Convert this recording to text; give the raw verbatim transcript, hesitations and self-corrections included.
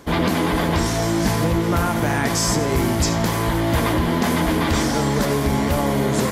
in my backseat.